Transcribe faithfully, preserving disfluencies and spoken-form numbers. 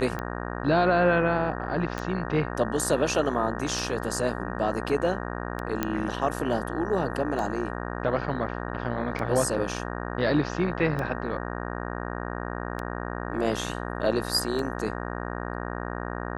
ت. لا لا لا لا، ألف س ت. طب بص يا باشا، انا ما عنديش تساهل بعد كده. الحرف اللي هتقوله هنكمل عليه. طب آخر مرة عشان ما بس يا نتلخبطش. باشا. هي ألف س ت لحد دلوقتي. ماشي، ألف س ت.